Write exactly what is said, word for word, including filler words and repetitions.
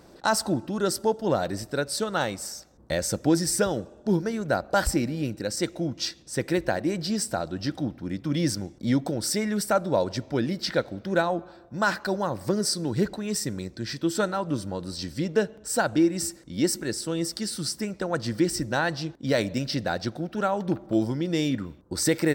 as culturas populares e tradicionais. Essa posição, por meio da parceria entre a Secult, Secretaria de Estado de Cultura e Turismo, e o Conselho Estadual de Política Cultural, marca um avanço no reconhecimento institucional dos modos de vida, saberes e expressões que sustentam a diversidade e a identidade cultural do povo mineiro. O secretário